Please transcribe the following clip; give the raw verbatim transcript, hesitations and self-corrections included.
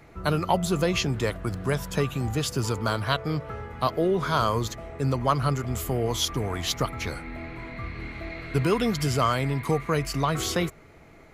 and an observation deck with breathtaking vistas of Manhattan are all housed in the one hundred four story structure. The building's design incorporates life safety